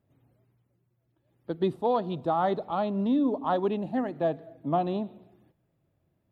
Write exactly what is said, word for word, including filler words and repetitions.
But before he died, I knew I would inherit that money